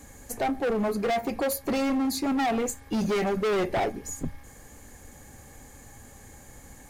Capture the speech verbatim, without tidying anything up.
Están por unos gráficos tridimensionales y llenos de detalles.